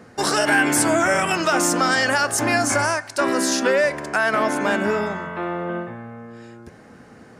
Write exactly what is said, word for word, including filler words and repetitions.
Versuche dann zu hören, was mein Herz mir sagt, doch es schlägt ein auf mein Hirn.